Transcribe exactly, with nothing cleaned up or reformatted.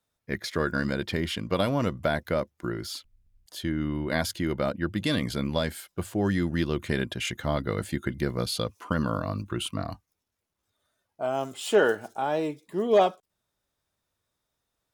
extraordinary meditation. But I want to back up, Bruce, to ask you about your beginnings in life before you relocated to Chicago. If you could give us a primer on Bruce Mau. Um, sure. I grew up